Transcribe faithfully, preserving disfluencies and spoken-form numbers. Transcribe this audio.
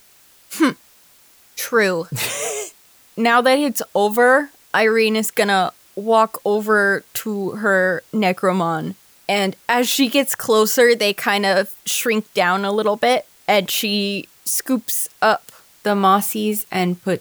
Hmm. True. Now that it's over, Irene is gonna walk over to her Necromon. And as she gets closer, they kind of shrink down a little bit. And she scoops up the mossies and puts